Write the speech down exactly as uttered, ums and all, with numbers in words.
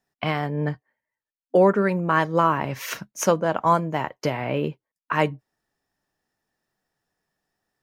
and ordering my life so that on that day, I